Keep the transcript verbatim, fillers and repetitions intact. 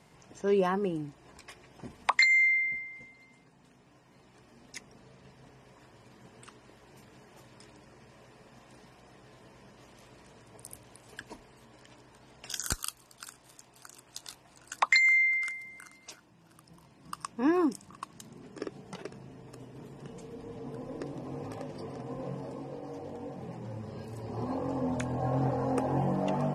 So yummy. Mmm.